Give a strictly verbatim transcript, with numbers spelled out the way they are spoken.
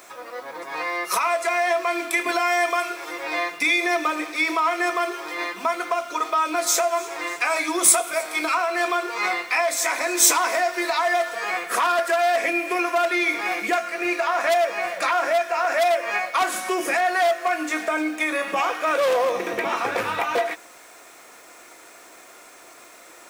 खाजाए मन किबलाए मन दीने मन ईमाने मन मन बा कुर्बान शवन ए यूसुफ किनाने मन ए शहनशाह विलायत खाजाए हिंदुल वली यकनी गाहे गाहे गाहे अस्तु फैले पंज तन कृपा करो।